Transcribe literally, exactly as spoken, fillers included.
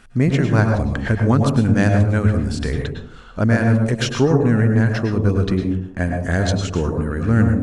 Major Lackland had once been a man of note in the state, a man of extraordinary natural ability and as extraordinary learning.